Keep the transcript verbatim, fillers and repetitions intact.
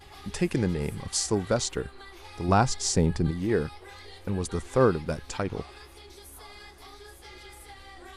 and taken the name of Sylvester, the last saint in the year, and was the third of that title.